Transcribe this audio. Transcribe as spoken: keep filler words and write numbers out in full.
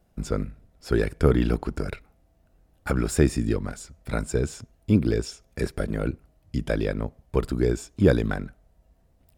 Soy actor y locutor. Hablo seis idiomas: francés, inglés, español, italiano, portugués y alemán.